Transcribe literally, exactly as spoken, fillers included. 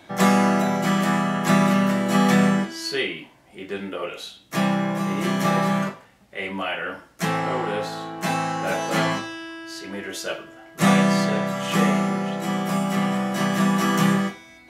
C, he didn't notice. E, A minor, notice, that time, C major seventh. Light set changed.